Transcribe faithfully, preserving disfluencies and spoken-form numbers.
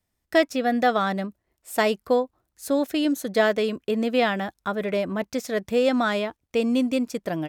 ക ചിവന്ത വാനം, സൈക്കോ, സൂഫിയും സുജാതയും എന്നിവയാണ് അവരുടെ മറ്റ് ശ്രദ്ധേയമായ തെന്നിന്ത്യൻ ചിത്രങ്ങൾ.